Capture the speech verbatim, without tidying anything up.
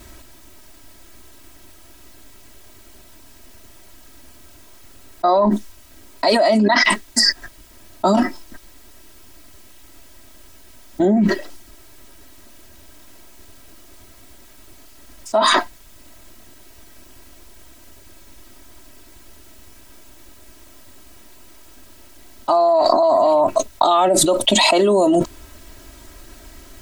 اه. ايوه اي النحل. اه. مم. صح. اه اه اه اعرف دكتور حلو ممكن.